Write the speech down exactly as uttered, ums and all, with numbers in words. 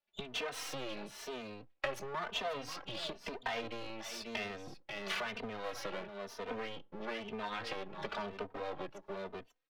you just see, see as much as you hit the eighties and, and Frank Miller sort of, sort of re- reignited the comic book world with, world with